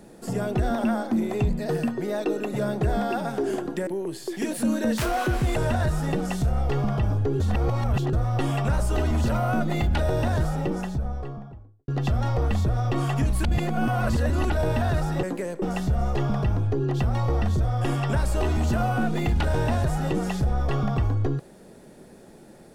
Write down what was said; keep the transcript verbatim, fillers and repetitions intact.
Younger, yeah, me I go to younger. The boost. You two they show me blessings. Now so you show me blessings. You to me my schedule blessings. Now so you show me blessings.